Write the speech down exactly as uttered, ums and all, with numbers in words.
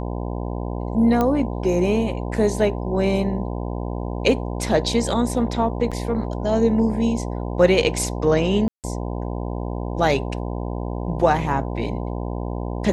No, it didn't. Cause like when it touches on some topics from the other movies, but it explains like what happened.